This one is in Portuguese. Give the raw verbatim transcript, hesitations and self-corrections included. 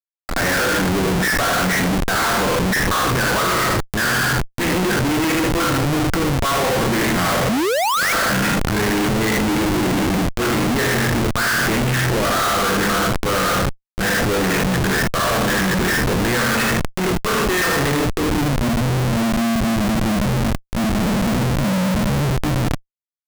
era do espaço de água, do espaço de água, né? E ele foi muito mal aproveitado. Ele poderia ser mais bem explorado ali na sua, na sua gente cristal, né? Nesses problemas. E por ter